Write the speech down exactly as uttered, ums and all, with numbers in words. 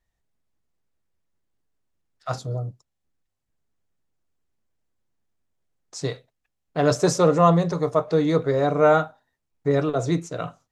Assolutamente. Sì, è lo stesso ragionamento che ho fatto io per, per la Svizzera.